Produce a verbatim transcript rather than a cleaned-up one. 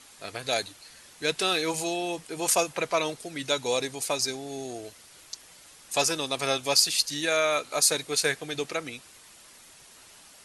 É verdade. Yatan, eu vou, eu vou fa- preparar uma comida agora e vou fazer o. Fazer não, na verdade, vou assistir a, a série que você recomendou pra mim.